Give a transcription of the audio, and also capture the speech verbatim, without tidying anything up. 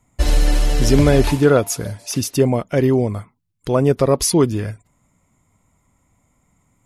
Земная Федерация, система Ориона, планета Рапсодия.